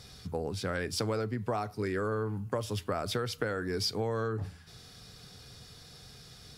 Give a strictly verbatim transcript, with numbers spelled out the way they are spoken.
vegetables, right? So whether it be broccoli or Brussels sprouts or asparagus or